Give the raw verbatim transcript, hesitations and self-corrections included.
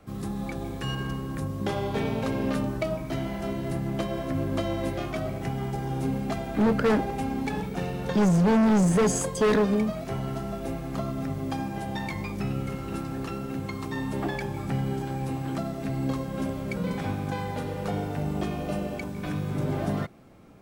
Ну-ка, извинись за стерву.